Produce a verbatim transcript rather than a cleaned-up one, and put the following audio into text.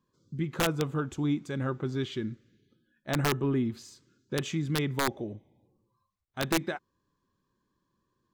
because of her tweets and her position and her beliefs that she's made vocal. I think that